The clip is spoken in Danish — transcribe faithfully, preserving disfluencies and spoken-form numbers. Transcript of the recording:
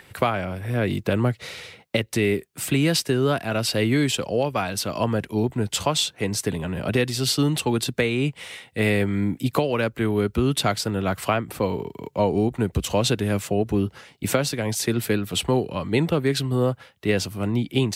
akvarier her i Danmark, at øh, flere steder er der seriøse overvejelser om at åbne trods henstillingerne, og det har de så siden trukket tilbage. Øhm, I går der blev bødetaksterne lagt frem for at åbne på trods af det her forbud. I førstegangstilfælde for små og mindre virksomheder, det er altså fra en